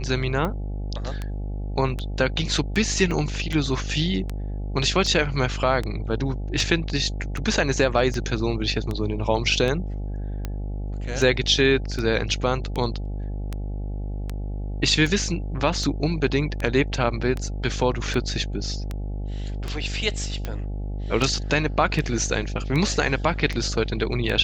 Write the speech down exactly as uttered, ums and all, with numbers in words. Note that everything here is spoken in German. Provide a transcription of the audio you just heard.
Seminar. Aha. Und da ging es so ein bisschen um Philosophie. Und ich wollte dich einfach mal fragen, weil du, ich finde dich, du bist eine sehr weise Person, würde ich jetzt mal so in den Raum stellen. Okay. Sehr gechillt, sehr entspannt. Und ich will wissen, was du unbedingt erlebt haben willst, bevor du vierzig bist. Bevor ich vierzig bin? Aber das ist deine Bucketlist einfach. Wir mussten eine Bucketlist heute in der Uni erstellen.